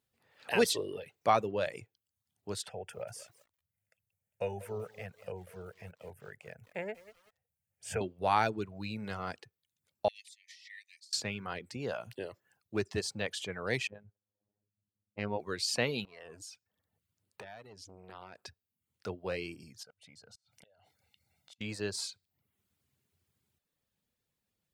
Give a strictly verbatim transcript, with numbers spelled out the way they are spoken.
Absolutely. Which, by the way, was told to us over and over and over again. Mm-hmm. So why would we not also share the same idea yeah. with this next generation? And what we're saying is that is not the ways of Jesus. Yeah. Jesus